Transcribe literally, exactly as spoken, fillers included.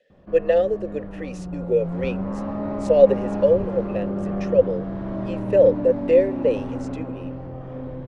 But now that the good priest Ugo of Rings saw that his own homeland was in trouble, he felt that there lay his duty.